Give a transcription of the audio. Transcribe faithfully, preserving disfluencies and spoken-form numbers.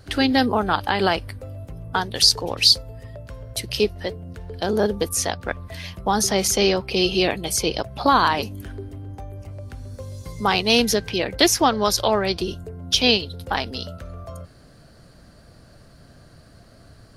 between them or not. I like underscores to keep it a little bit separate. Once I say OK here and I say apply, my names appear. This one was already changed by me.